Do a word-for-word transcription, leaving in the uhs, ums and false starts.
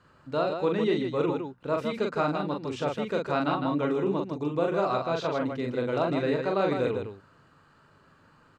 The ಕೊನೆಯ ಇಬ್ಬರು ರಫೀಕ ಖಾನ ಮತ್ತು ಶಫೀಕ ಖಾನ ಮಂಗಳೂರು ಮತ್ತು ಗುಲ್ಬರ್ಗಾ ಆಕಾಶವಾಣಿ ಕೇಂದ್ರಗಳ ನಿಲಯ ಕಲಾವಿದರು.